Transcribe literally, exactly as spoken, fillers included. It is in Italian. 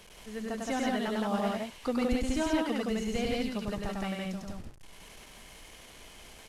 Presentazione dell'amore come intenzione e come desiderio di completamento.